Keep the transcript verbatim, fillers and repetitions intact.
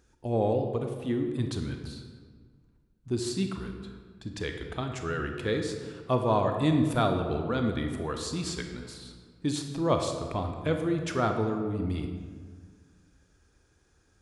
all but a few intimates. The secret, to take a contrary case, of our infallible remedy for seasickness is thrust upon every traveler we meet.